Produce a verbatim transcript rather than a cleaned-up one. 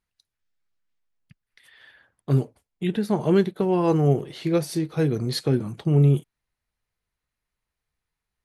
あの、ゆりえさん、アメリカは、あの、東海岸、西海岸ともに